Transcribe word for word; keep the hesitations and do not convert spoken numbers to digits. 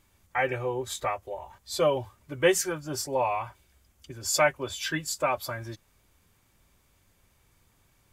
Idaho stop law. So the basics of this law is a cyclist treats stop signs as